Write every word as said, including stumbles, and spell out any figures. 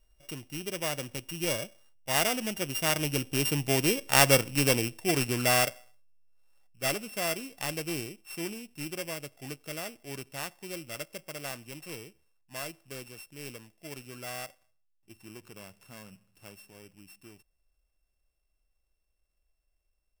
மற்றும் தீவிரவாதம் பற்றிய பாராளுமன்ற விசாரணையில் பேசும்போது அவர் இதனை கூறியுள்ளார். வலதுசாரி அல்லது சுனி தீவிரவாத குழுக்களால் ஒரு தாக்குதல் நடத்தப்படலாம் என்று மைக் பர்ஜஸ் மேலும் கூறியுள்ளார். If you look at our current caseload, we still